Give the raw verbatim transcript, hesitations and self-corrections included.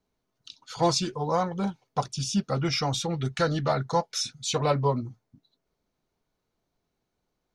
Francis Howard participe à deux chansons de Cannibal Corpse sur l'album.